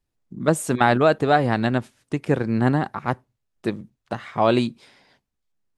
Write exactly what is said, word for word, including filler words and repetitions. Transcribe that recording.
بس مع الوقت بقى، يعني انا افتكر ان انا قعدت بتاع حوالي